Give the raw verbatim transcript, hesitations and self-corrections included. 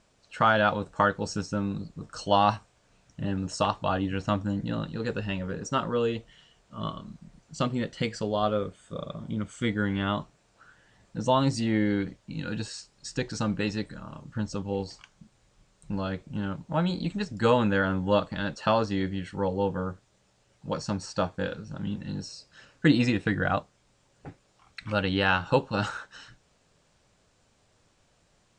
try it out with particle systems, with cloth, and with soft bodies or something. You'll you'll get the hang of it. It's not really um, something that takes a lot of uh, you know figuring out. As long as you you know just stick to some basic uh, principles, like you know, well, I mean, you can just go in there and look, and it tells you if you just roll over what some stuff is. I mean, it's pretty easy to figure out. But uh, yeah, hope. Uh,